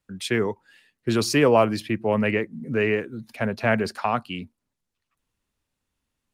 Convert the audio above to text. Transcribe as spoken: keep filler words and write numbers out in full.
too, because you'll see a lot of these people and they get they get kind of tagged as cocky.